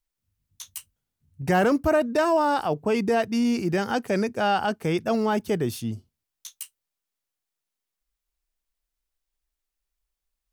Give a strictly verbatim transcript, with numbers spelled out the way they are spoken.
Garin farar dawa akwai daɗi idan aka niƙa aka yi ɗan wake da shi.